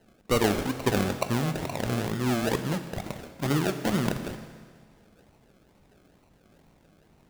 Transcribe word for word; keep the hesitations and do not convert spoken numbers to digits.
pero si konkurrensen har ju varit nästa. Men det är nästan inte.